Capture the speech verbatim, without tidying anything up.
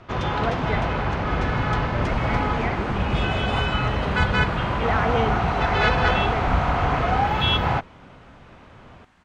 الأعياد